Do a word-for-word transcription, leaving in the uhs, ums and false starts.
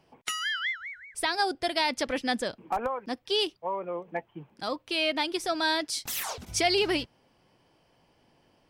सांगा उत्तर काय आजच्या प्रश्नाचं. नक्की हो नक्की. Okay, thank you so much. चलिए भाई,